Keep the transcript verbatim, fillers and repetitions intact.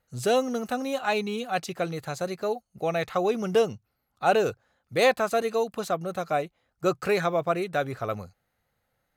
जों नोंथांनि आयनि आथिखालनि थासारिखौ गनायथावै मोनदों आरो बे थासारिखौ फोसाबनो थाखाय गोख्रै हाबाफारि दाबि खालामो।